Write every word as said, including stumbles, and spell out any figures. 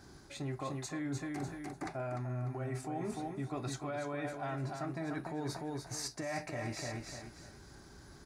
You've got two, two um, waveforms. You've got the square wave and something that it calls, calls staircase.